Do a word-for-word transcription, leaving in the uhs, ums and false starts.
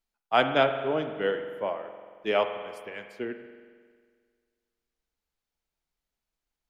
I'm not going very far, the alchemist answered.